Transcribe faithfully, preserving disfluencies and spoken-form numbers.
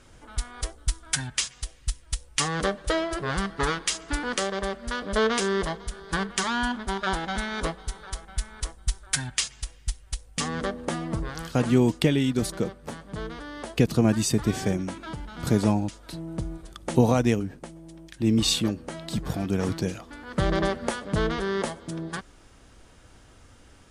Radio Kaléidoscope quatre-vingt-dix-sept F M présente Au ras des rues, l'émission qui prend de la hauteur.